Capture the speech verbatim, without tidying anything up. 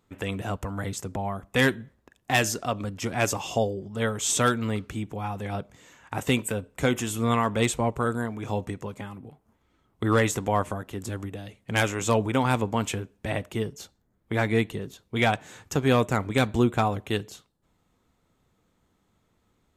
thing to help them raise the bar. There, as a as a whole, there are certainly people out there. Like, I think the coaches within our baseball program, we hold people accountable. We raise the bar for our kids every day, and as a result, we don't have a bunch of bad kids. We got good kids. We got, I tell people all the time, we got blue collar kids.